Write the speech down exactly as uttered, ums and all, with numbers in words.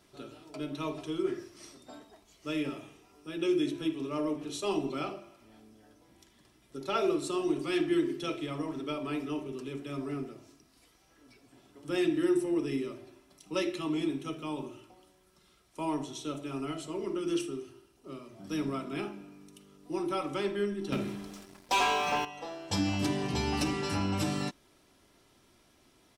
I've been talked to, and they, uh, they knew these people that I wrote this song about. The title of the song is Van Buren, Kentucky. I wrote it about my aunt and uncle that lived down around uh, Van Buren before the uh, lake come in and took all the farms and stuff down there. So I'm going to do this for uh, them right now. One titled Van Buren, Kentucky.